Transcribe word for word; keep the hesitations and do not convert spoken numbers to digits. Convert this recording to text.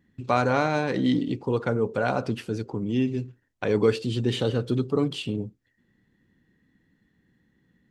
parar e, e colocar meu prato, de fazer comida. Aí eu gosto de deixar já tudo prontinho.